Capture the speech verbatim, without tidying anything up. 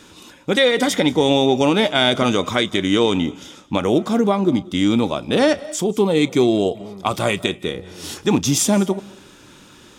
で、確かにこう、このね、彼女が書いてるように、まあ、ローカル番組っていうのがね、相当な影響を与えてて、でも実際のところ、